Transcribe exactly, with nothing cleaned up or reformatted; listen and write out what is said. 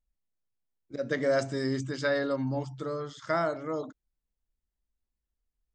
Ya te quedaste, viste ahí los monstruos hard rock.